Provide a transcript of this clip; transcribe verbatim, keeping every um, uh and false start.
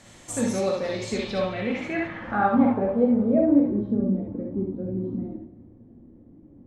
Золотая эликсир, темный эликсир. А в некоторых есть гены, еще в некоторых есть различные